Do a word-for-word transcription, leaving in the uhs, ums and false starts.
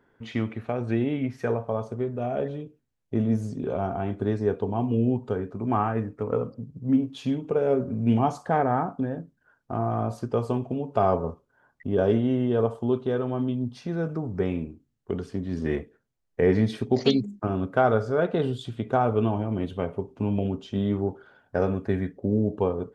tinha o que fazer e se ela falasse a verdade, eles, a, a empresa ia tomar multa e tudo mais. Então ela mentiu para mascarar, né, a situação como estava. E aí ela falou que era uma mentira do bem, por assim dizer. Aí a gente ficou Sim. pensando, cara, será que é justificável? Não, realmente, vai, foi por um bom motivo, ela não teve culpa.